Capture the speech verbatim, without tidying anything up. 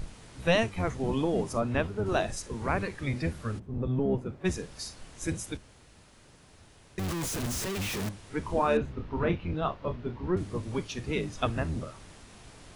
Their casual laws are nevertheless radically different from the laws of physics, since the single sensation requires the breaking up of the group of which it is a member.